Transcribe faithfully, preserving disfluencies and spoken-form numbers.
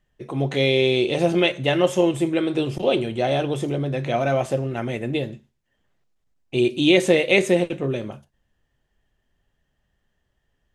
Como que esas me- ya no son simplemente un sueño, ya hay algo simplemente que ahora va a ser una meta, ¿entiendes? Y, y ese, ese es el problema.